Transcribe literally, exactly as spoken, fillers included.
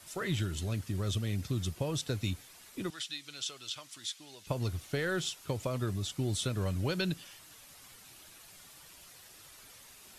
Frazier's lengthy resume includes a post at the University of Minnesota's Humphrey School of Public Affairs, co-founder of the school's Center on Women,